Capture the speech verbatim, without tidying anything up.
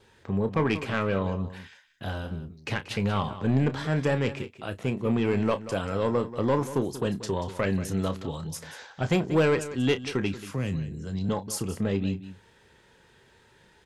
and we'll probably carry on um, catching up. And in the pandemic, I think when we were in lockdown, a lot of a lot of thoughts went to our friends and loved ones. I think where it's literally friends and not sort of maybe